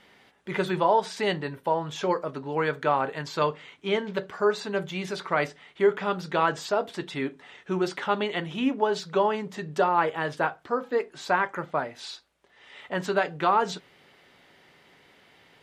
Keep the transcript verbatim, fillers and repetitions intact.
Because we've all sinned and fallen short of the glory of God. And so in the person of Jesus Christ, here comes God's substitute who was coming, and he was going to die as that perfect sacrifice. And so that God's